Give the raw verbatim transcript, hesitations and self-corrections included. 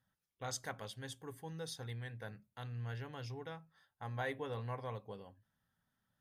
Les capes més profundes s'alimenten en major mesura amb aigua del nord de l'equador.